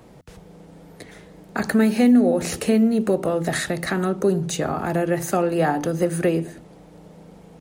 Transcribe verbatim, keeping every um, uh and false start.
Ac mae hyn oll cyn i bobl ddechrau canolbwyntio ar yr etholiad o ddifrif.